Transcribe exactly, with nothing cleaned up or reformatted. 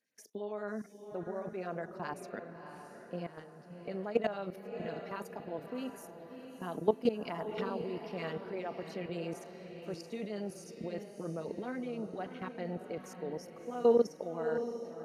explore the world beyond our classroom. And in light of you know, the past couple of weeks, uh, looking at how we can create opportunities for students with remote learning, what happens if schools close or